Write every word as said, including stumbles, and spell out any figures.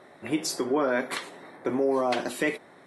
hits the work, the more uh, effective